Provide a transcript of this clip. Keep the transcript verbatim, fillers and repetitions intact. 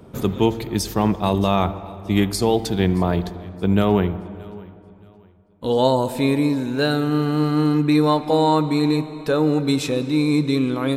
The book is from Allah, the Exalted in Might, the Knowing. غافر الذنب وقابل التوب شديد العقاب